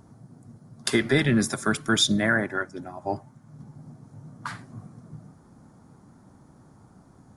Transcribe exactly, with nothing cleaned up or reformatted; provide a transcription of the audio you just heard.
Kate Baden is the first-person narrator of the novel.